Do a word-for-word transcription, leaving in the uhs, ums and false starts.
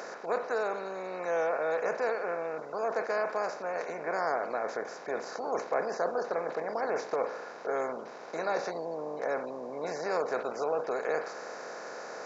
Вот это была такая опасная игра наших спецслужб. Они, с одной стороны, понимали, что иначе не сделать этот золотой экс